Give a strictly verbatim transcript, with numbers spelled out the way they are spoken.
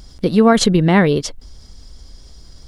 that you are to be married.